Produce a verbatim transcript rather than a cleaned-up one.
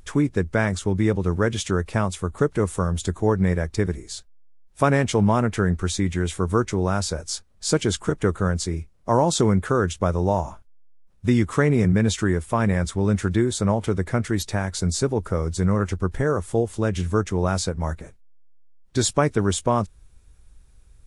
tweet that banks will be able to register accounts for crypto firms to coordinate activities. Financial monitoring procedures for virtual assets, such as cryptocurrency, are also encouraged by the law. The Ukrainian Ministry of Finance will introduce and alter the country's tax and civil codes in order to prepare a full-fledged virtual asset market. Despite the response